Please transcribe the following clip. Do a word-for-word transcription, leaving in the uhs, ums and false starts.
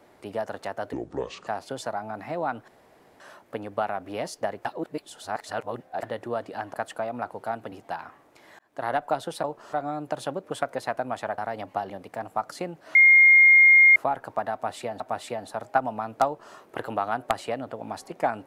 Tiga tercatat dua belas kasus serangan hewan penyebar rabies dari Susah ada dua di antara Sukaya melakukan penelitian. Terhadap kasus serangan tersebut, Pusat Kesehatan Masyarakat yang Bali menyuntikkan vaksin kepada pasien-pasien serta memantau perkembangan pasien untuk memastikan